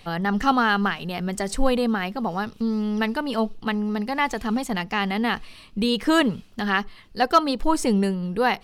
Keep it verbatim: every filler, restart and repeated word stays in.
นำเข้ามาใหม่เนี่ยมันจะช่วยได้ไหมก็บอกว่ามันก็มีมันมันก็น่าจะทำให้สถานการณ์นั้นน่ะดีขึ้นนะคะแล้วก็มีผู้สิ่งหนึ่งด้วย